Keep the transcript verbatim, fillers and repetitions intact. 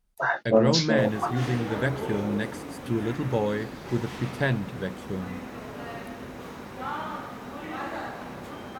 A Not grown man sure. is using the vacuum next to a little boy with a pretend vacuum.